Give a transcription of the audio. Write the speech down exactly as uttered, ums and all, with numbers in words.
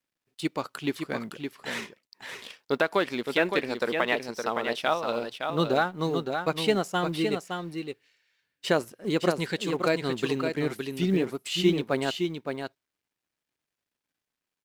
Типа клиффхенгер. клиффхенгер. Ну, такой клиффхенгер, который понятен с самого начала. Ну да, ну да. Вообще, на самом деле, на самом деле, сейчас, я просто не хочу ругать, но, блин, например, в фильме вообще непонятно, непонятно.